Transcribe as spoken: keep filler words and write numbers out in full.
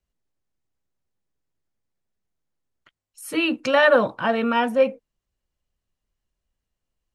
Sí, claro, además de